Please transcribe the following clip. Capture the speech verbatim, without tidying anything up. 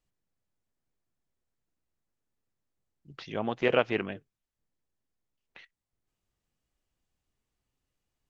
Si vamos tierra firme.